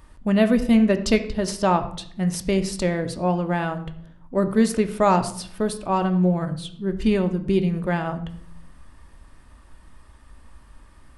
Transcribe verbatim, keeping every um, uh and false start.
When everything that ticked has stopped, and space stares all around, or grisly frost's first autumn morns repeal the beating ground.